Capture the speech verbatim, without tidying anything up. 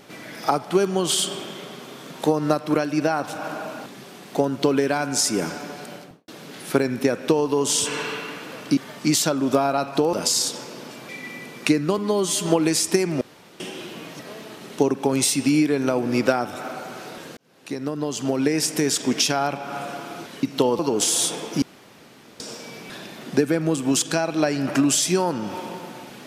Actuemos con naturalidad, con tolerancia, frente a todos y, y saludar a todas. Que no nos molestemos por coincidir en la unidad. Que no nos moleste escuchar y todos. Y debemos buscar la inclusión